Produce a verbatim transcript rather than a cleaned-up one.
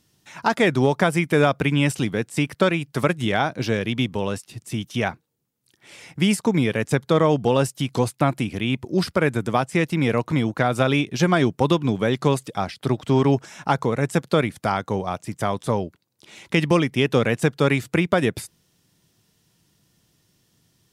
Aké dôkazy teda priniesli vedci, ktorí tvrdia, že ryby bolesť cítia? Výskumy receptorov bolesti kostnatých rýb už pred dvadsiatimi rokmi ukázali, že majú podobnú veľkosť a štruktúru ako receptory vtákov a cicavcov. Keď boli tieto receptory v prípade ps-